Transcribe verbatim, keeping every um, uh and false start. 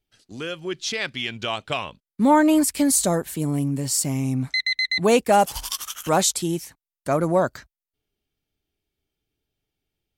live with champion dot com. Mornings can start feeling the same. Wake up, brush teeth, go to work.